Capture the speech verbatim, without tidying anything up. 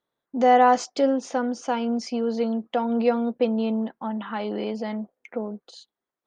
There are still some signs using Tongyong Pinyin on highways and roads.